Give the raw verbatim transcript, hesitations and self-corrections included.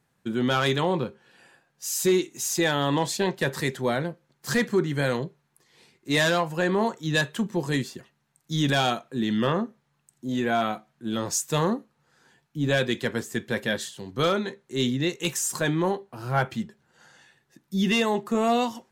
de Maryland. C'est, c'est un ancien quatre étoiles, très polyvalent. Et alors vraiment, il a tout pour réussir. Il a les mains, il a l'instinct, il a des capacités de plaquage qui sont bonnes et il est extrêmement rapide. Il est encore